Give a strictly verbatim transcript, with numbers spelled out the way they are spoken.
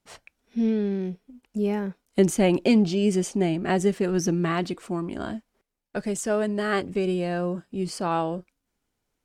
Hmm. Yeah. And saying, in Jesus' name, as if it was a magic formula. Okay, so in that video, you saw